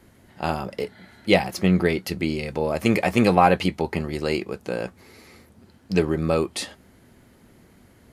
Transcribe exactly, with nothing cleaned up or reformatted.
uh, it, yeah, it's been great to be able, I think, I think a lot of people can relate with the, the remote